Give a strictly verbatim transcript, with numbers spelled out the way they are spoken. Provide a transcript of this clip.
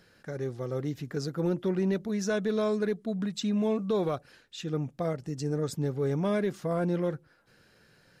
care valorifică zăcământul inepuizabil al Republicii Moldova și îl împarte generos nevoie mare fanilor.